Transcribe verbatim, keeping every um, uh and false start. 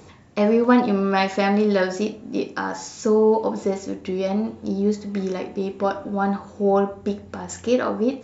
everyone in my family loves it. They are so obsessed with durian. It used to be like they bought one whole big basket of it